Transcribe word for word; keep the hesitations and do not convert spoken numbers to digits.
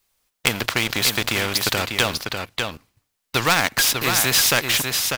in the previous videos that I've done. The racks is this section.